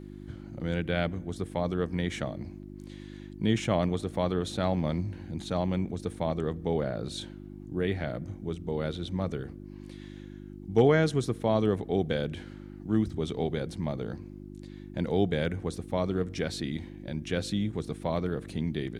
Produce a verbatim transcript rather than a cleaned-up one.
Amminadab was the father of Nahshon. Nahshon was the father of Salmon, and Salmon was the father of Boaz. Rahab was Boaz's mother. Boaz was the father of Obed. Ruth was Obed's mother. And Obed was the father of Jesse, and Jesse was the father of King David.